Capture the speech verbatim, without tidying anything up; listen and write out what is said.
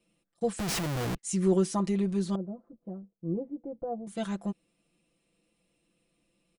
professionnel. Si vous ressentez le besoin d'un soutien, n'hésitez pas à vous faire accompagner.